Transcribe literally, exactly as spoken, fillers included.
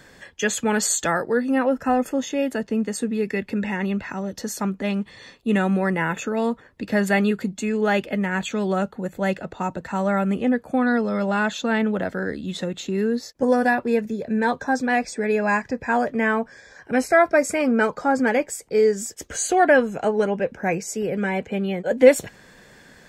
just want to start working out with colorful shades, I think this would be a good companion palette to something, you know, more natural, because then you could do like a natural look with like a pop of color on the inner corner, lower lash line, whatever you so choose. Below that, we have the Melt Cosmetics Radioactive palette. Now, I'm going to start off by saying Melt Cosmetics is sort of a little bit pricey in my opinion. This